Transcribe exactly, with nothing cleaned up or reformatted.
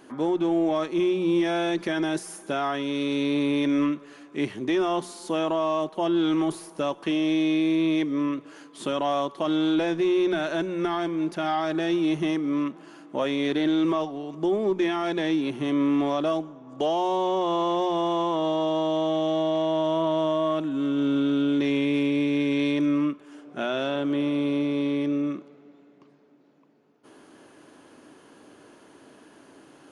نعبد وإياك نستعين اهدنا الصراط المستقيم صراط الذين أنعمت عليهم غير المغضوب عليهم ولا الضالين آمين.